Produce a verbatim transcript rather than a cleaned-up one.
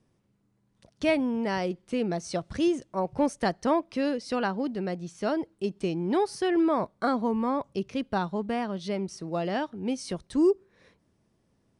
Quelle n'a été ma surprise en constatant que Sur la route de Madison était non seulement un roman écrit par Robert James Waller, mais surtout